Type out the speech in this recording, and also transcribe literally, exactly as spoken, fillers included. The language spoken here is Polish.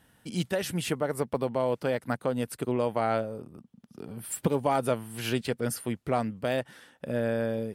I też mi się bardzo podobało to, jak na koniec królowa wprowadza w życie ten swój plan B